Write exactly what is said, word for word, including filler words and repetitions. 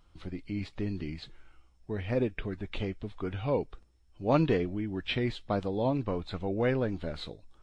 for the East Indies, were headed toward the Cape of Good Hope. One day we were chased by the longboats of a whaling vessel.